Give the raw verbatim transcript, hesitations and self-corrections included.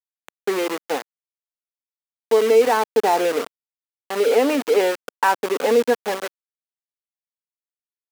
created him. We're made after that image. And the image is after the image of him